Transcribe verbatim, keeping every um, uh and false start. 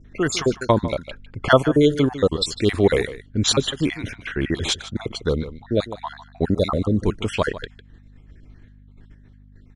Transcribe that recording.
After a short combat, the cavalry of the royalists gave way, and such of the infantry as stood next to them likewise went down and put to flight.